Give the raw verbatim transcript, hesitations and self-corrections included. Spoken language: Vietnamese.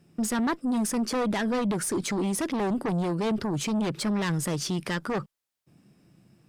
Ra mắt nhưng sân chơi đã gây được sự chú ý rất lớn của nhiều game thủ chuyên nghiệp trong làng giải trí cá cược.